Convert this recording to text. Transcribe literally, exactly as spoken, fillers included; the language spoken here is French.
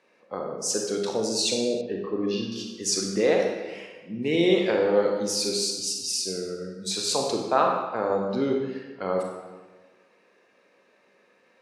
euh, cette transition écologique et solidaire, mais euh, ils ne se, ils se, ils se sentent pas euh, de... Euh,